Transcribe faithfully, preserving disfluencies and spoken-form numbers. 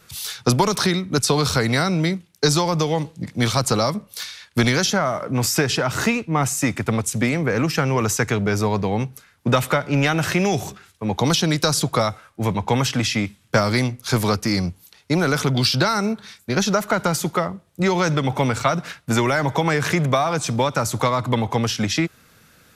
אז בואו נתחיל לצורך העניין מאזור הדרום, נלחץ עליו, ונראה שהנושא שהכי מעסיק את המצביעים ואלו שענו על הסקר באזור הדרום, הוא דווקא עניין החינוך, במקום השני תעסוקה ובמקום השלישי פערים חברתיים. אם נלך לגוש דן, נראה שדווקא התעסוקה יורד במקום אחד, וזה אולי המקום היחיד בארץ שבו התעסוקה רק במקום השלישי.